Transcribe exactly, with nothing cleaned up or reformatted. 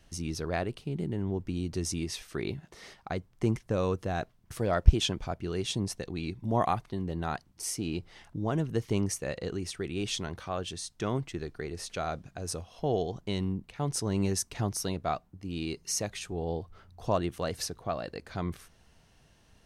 disease eradicated and will be disease-free. I think, though, that for our patient populations that we more often than not see, one of the things that at least radiation oncologists don't do the greatest job as a whole in counseling is counseling about the sexual quality of life sequelae that come from